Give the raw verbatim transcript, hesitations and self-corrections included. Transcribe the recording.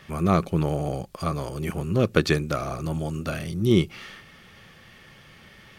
まあなこのあの日本のやっぱりジェンダーの問題に